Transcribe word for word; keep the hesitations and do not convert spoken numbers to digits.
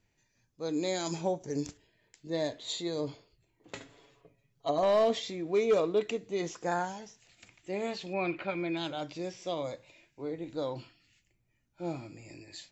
But now I'm hoping that she'll... Oh, she will. Look at this, guys. There's one coming out. I just saw it. Where'd it go? Oh, man, this...